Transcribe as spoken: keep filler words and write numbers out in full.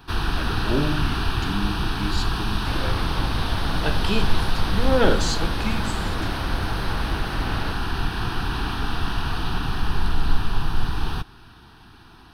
and all you do is complain. A gift, yes, a gift.